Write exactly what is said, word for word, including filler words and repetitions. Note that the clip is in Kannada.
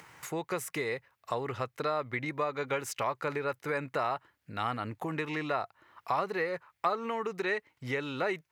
ಫೋಕಸ್ಗೆ ಅವ್ರ್ ಹತ್ರ ಬಿಡಿಭಾಗಗಳ್ ಸ್ಟಾಕಲ್ಲಿರತ್ವೆ ಅಂತ ನಾನ್ ಅನ್ಕೊಂಡಿರ್ಲಿಲ್ಲ, ಆದ್ರೆ ಅಲ್ಲ್ ನೋಡುದ್ರೆ ಎಲ್ಲ ಇತ್ತು.